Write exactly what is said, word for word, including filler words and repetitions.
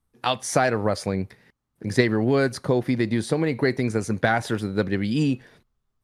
outside of wrestling. Xavier Woods, Kofi, they do so many great things as ambassadors of the W W E.